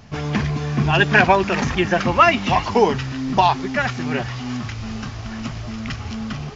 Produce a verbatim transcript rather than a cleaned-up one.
No ale prawa autorskie zachowajcie. O kur... Ba! Wykasy brać.